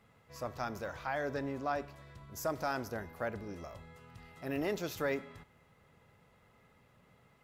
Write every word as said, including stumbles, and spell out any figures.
Sometimes they're higher than you'd like, and sometimes they're incredibly low. And an interest rate